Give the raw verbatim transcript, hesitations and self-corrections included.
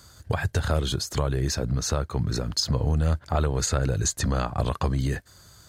وحتى خارج أستراليا يسعد مساكم إذا عم تسمعونا على وسائل الاستماع الرقمية.